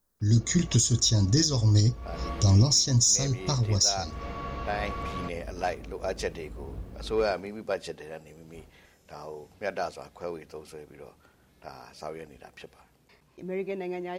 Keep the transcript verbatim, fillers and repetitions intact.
Le culte se tient désormais dans l'ancienne salle paroissiale.